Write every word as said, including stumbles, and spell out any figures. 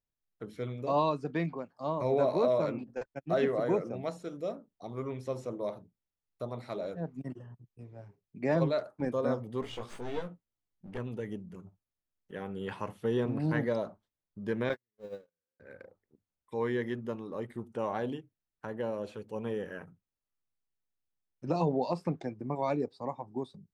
في الفيلم ده. اه ذا بينجوين، اه هو ده اه جوثام، الم... ده كان نزل في ايوه ايوه جوثام. الممثل ده عملوا له مسلسل لوحده، ثمان حلقات. يا ابن اللعيبة جامد طالع طالع ده. بدور شخصية جامدة جدا، يعني حرفيا مم. حاجة. دماغ آه، آه، قوية جدا، الاي كيو بتاعه عالي، حاجة شيطانية يعني. لا هو اصلا كان دماغه عالية بصراحة في جوثام.